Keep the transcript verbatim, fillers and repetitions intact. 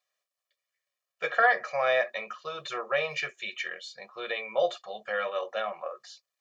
The current client includes a range of features, including multiple parallel downloads.